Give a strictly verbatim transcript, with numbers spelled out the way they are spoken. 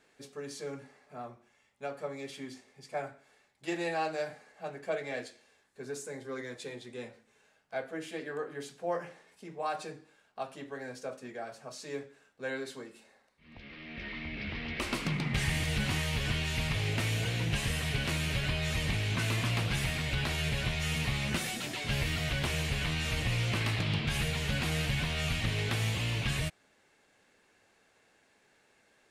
pretty soon um, in upcoming issues is kind of get in on the on the cutting edge, because this thing's really going to change the game. I appreciate your your support. Keep watching. I'll keep bringing this stuff to you guys. I'll see you later this week.